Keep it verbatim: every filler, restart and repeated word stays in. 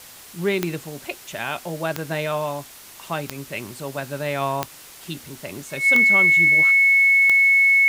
really the full picture, or whether they are hiding things, or whether they are keeping things. So sometimes you will